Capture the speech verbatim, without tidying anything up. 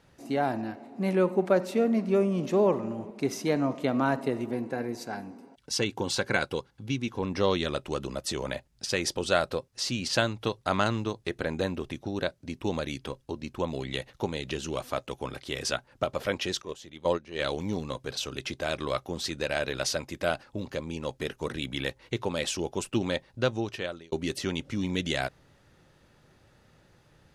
Nelle occupazioni di ogni giorno che siano chiamati a diventare santi. Sei consacrato, vivi con gioia la tua donazione. Sei sposato, sii santo amando e prendendoti cura di tuo marito o di tua moglie, come Gesù ha fatto con la Chiesa. Papa Francesco si rivolge a ognuno per sollecitarlo a considerare la santità un cammino percorribile e, come è suo costume, dà voce alle obiezioni più immediate.